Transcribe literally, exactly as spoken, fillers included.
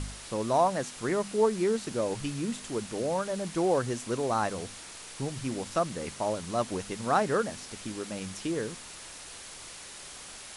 So long as three or four years ago he used to adorn and adore his little idol, whom he will someday fall in love with in right earnest if he remains here.